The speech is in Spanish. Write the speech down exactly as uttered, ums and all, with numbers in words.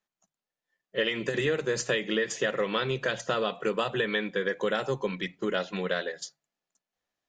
El interior de esta iglesia románica estaba probablemente decorado con pinturas murales.